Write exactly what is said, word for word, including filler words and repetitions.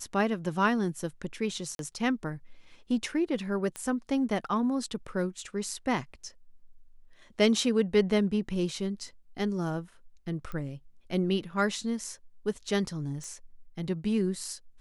spite of the violence of Patricius's temper, he treated her with something that almost approached respect. Then she would bid them be patient, and love, and pray, and meet harshness with gentleness, and abuse